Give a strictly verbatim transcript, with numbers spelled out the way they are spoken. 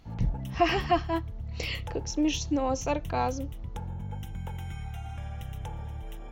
Ха-ха-ха. Как смешно, сарказм.